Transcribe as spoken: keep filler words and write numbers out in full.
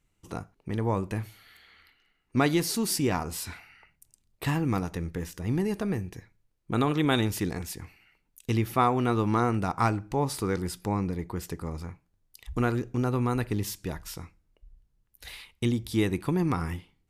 Mille volte. Ma Gesù si alza, calma la tempesta immediatamente, ma non rimane in silenzio e gli fa una domanda al posto di rispondere queste cose. Una, una domanda che gli spiazza e gli chiede: come mai